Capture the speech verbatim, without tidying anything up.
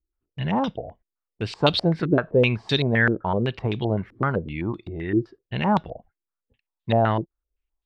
An apple. The substance of that thing sitting there on the table in front of you is an apple. Now,